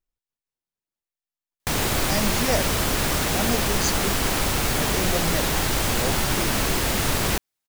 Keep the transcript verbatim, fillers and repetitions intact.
And yet, none of these people have ever met Walt Disney.